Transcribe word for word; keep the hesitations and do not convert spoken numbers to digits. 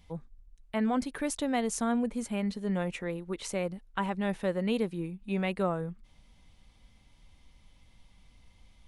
And Monte Cristo made a sign with his hand to the notary, which said, "I have no further need of you, you may go."